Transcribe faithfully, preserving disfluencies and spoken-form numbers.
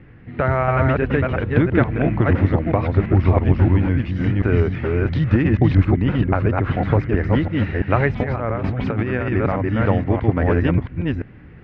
La médiathèque de Carmont que nous vous embarque aujourd'hui pour une visite euh, guidée audiophonique avec Françoise Perrier, la responsable, vous savez, les mardis dans votre magasin.